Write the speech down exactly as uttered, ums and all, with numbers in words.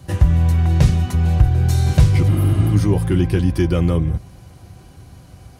Je veux toujours que les qualités d'un homme